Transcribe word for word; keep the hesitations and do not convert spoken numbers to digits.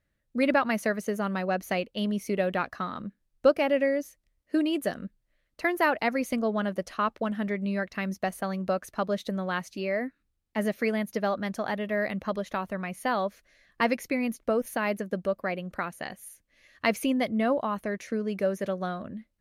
Read about my services on my website, amy suto dot com. Book editors? Who needs them? Turns out every single one of the top one hundred New York Times bestselling books published in the last year. As a freelance developmental editor and published author myself, I've experienced both sides of the book writing process. I've seen that no author truly goes it alone.